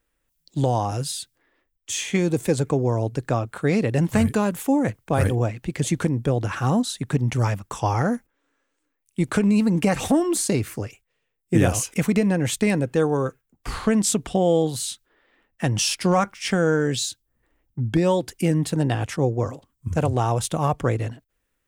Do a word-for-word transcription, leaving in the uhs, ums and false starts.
laws to the physical world that God created. And thank right. God for it, by right. the way, because you couldn't build a house, you couldn't drive a car, you couldn't even get home safely. You yes. know, if we didn't understand that there were principles and structures built into the natural world mm-hmm. that allow us to operate in it.